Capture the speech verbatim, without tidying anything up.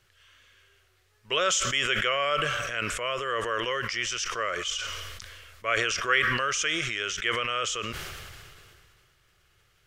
Blessed be the God and Father of our Lord Jesus Christ. By his great mercy, he has given us a